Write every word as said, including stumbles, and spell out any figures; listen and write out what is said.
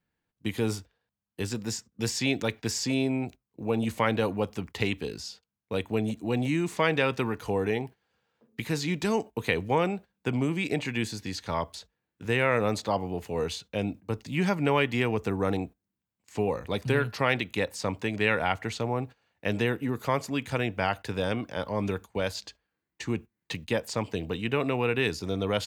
Because is it this the scene like the scene when you find out what the tape is? Like when you when you find out the recording, because you don't okay, one, the movie introduces these cops. They are an unstoppable force, and but you have no idea what they're running for. Like they're mm-hmm. trying to get something, they are after someone, and they're you're constantly cutting back to them on their quest to to get something, but you don't know what it is. And then the rest